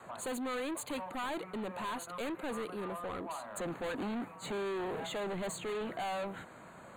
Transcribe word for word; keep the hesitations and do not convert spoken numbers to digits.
says Marines take pride in the past and present uniforms. It's important to show the history of